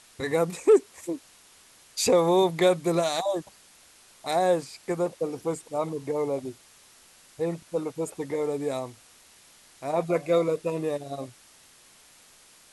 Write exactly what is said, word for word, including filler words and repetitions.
بجد. شابوه بجد، لا عاش. عاش كده، انت اللي فزت يا عم الجولة دي. انت اللي فزت الجولة دي يا عم. هقابلك جولة تانية يا عم.